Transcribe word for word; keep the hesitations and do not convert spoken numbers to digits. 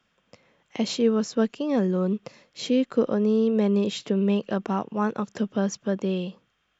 as she was working alone she could only manage to make about one octopus per day